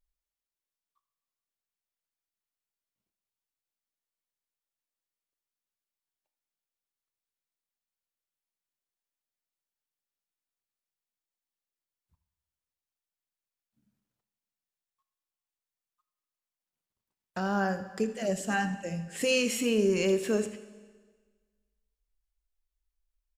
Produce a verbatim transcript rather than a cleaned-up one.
Ah, qué interesante. Sí, sí, eso es.